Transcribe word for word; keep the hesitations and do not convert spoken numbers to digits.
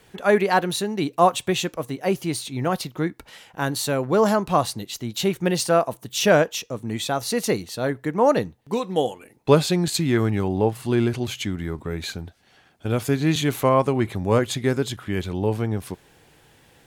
Odie Adamson, the Archbishop of the Atheists United Group, and Sir Wilhelm Parsonage, the Chief Minister of the Church of New South City. So, good morning. Good morning. Blessings to you and your lovely little studio, Grayson. And if it is your father, we can work together to create a loving and... Fu-